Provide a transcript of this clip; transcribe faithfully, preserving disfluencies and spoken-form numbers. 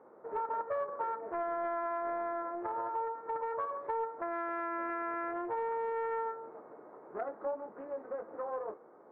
Välkommen till Västerås.